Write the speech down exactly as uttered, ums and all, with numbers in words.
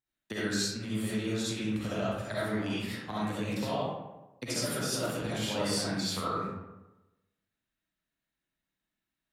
There's new videos being put up every week on the link except for the stuff that eventually sends for